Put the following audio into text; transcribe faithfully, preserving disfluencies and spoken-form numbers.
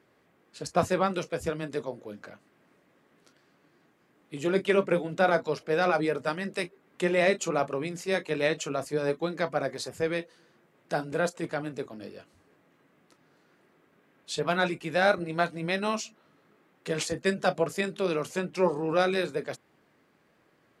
Se está cebando especialmente con Cuenca. Y yo le quiero preguntar a Cospedal abiertamente qué le ha hecho la provincia, qué le ha hecho la ciudad de Cuenca para que se cebe tan drásticamente con ella. Se van a liquidar ni más ni menos que el setenta por ciento de los centros rurales de Castilla.